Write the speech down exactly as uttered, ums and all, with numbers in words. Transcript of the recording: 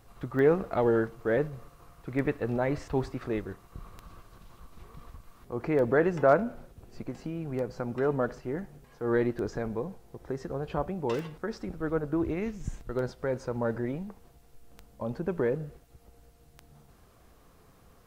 to grill our bread to give it a nice toasty flavor. Okay, our bread is done. As you can see, we have some grill marks here. So we're ready to assemble. We'll place it on a chopping board. First thing that we're going to do is we're going to spread some margarine onto the bread.